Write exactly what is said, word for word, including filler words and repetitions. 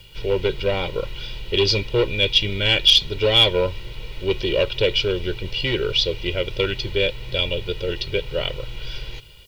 four bit driver. It is important that you match the driver with the architecture of your computer. So if you have a thirty-two bit, download the thirty-two bit driver.